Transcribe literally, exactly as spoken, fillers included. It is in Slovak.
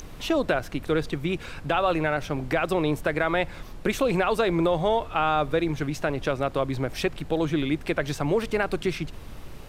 Vaše otázky, ktoré ste vy dávali na našom Godzone Instagrame, prišlo ich naozaj mnoho a verím, že vystane čas na to, aby sme všetky položili Lidke, takže sa môžete na to tešiť